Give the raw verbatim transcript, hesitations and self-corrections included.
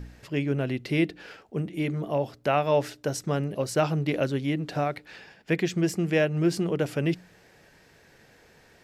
Regionalität und eben auch darauf, dass man aus Sachen, die also jeden Tag weggeschmissen werden müssen oder vernichtet